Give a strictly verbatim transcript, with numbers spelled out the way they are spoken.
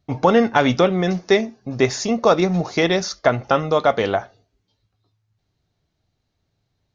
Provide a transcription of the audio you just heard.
Ponen habitualmente de cinco a diez mujeres cantando a capella.